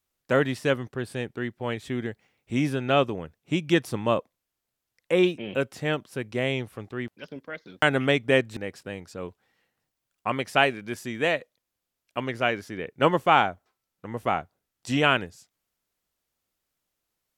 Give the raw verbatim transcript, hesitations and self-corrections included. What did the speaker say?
thirty-seven percent three-point shooter. He's another one. He gets them up. Eight mm. attempts a game from three. That's impressive. Trying to make that next thing. So I'm excited to see that. I'm excited to see that. Number five. Number five. Giannis.